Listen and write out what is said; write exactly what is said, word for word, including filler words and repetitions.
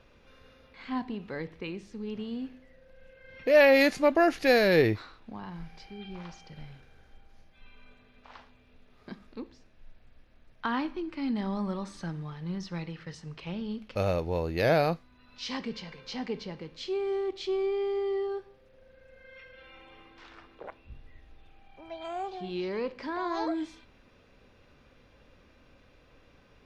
Happy birthday, sweetie. Yay, it's my birthday! Wow, two years today. Oops. I think I know a little someone who's ready for some cake. Uh, well, yeah. Chugga chugga chugga chugga choo choo. Here it comes.